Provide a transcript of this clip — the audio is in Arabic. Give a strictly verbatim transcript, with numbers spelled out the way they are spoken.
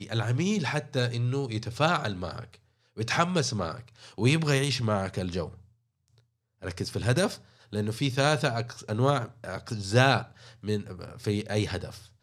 العميل حتى إنه يتفاعل معك ويتحمس معك ويبغى يعيش معك الجو. ركز في الهدف، لأنه في ثلاثة أنواع أجزاء من في أي هدف.